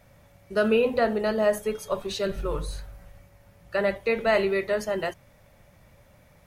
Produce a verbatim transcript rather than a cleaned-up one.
The main terminal has six official floors, connected by elevators and escalators.